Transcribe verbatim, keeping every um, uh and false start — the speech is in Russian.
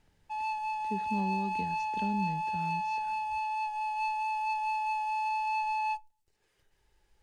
технология странные танцы.